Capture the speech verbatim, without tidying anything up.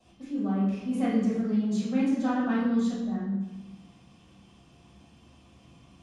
If you like, he said indifferently, and she ran to John and Michael and shook them.